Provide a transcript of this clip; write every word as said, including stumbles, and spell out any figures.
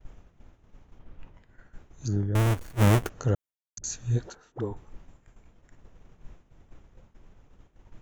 зеленый цвет красный цвет вдох